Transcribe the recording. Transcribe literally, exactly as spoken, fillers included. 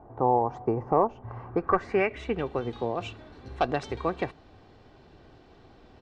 το στήθος, είκοσι έξι είναι ο κωδικός, φανταστικό και αυτό.